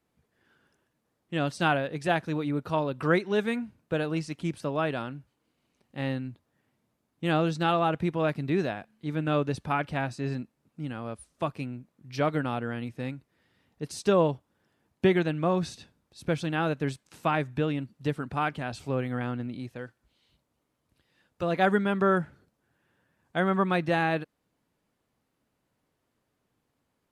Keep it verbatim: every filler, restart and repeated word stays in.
you know, it's not a, exactly what you would call a great living, but at least it keeps the light on. And, you know, there's not a lot of people that can do that, even though this podcast isn't, you know, a fucking juggernaut or anything. It's still bigger than most, especially now that there's five billion different podcasts floating around in the ether. But, like, I remember, I remember my dad